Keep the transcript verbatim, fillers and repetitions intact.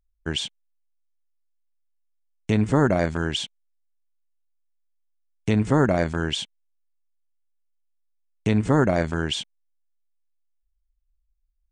Invertivers. Invertivers. Invertivers.